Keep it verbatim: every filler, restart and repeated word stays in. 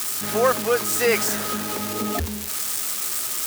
Four foot six.